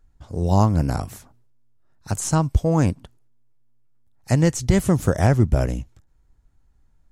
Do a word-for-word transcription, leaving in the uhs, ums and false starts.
long enough, at some point, and it's different for everybody,